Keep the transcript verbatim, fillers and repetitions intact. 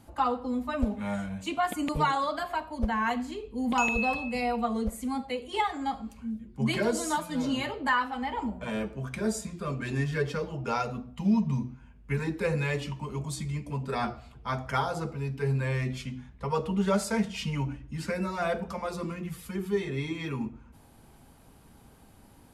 O cálculo não foi muito. É. Tipo assim, do valor da faculdade, o valor do aluguel, o valor de se manter. E a, no, dentro assim, do nosso dinheiro dava, né, amor? É, porque assim também, né? A gente já tinha alugado tudo pela internet. Eu consegui encontrar a casa pela internet. Tava tudo já certinho. Isso ainda na época mais ou menos de fevereiro.